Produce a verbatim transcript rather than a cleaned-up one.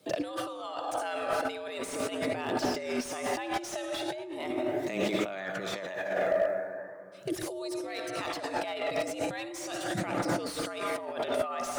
an awful lot um, for the audience to think about today. So thank you so much for being here. Thank you, Chloe. I appreciate it. It's always great to catch up with Gabe because he brings such practical, straightforward advice